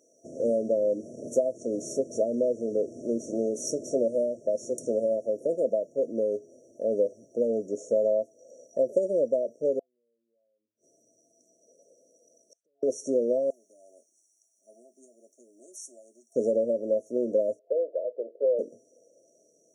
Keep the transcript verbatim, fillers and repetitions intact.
And um, it's actually six, I measured it recently, it's six and a half by six and a half. I'm thinking about putting a, oh, the blade just shut off. I'm thinking about putting a um, steel liner down it. I won't be able to put an insulated because I don't have enough room, but I think I can put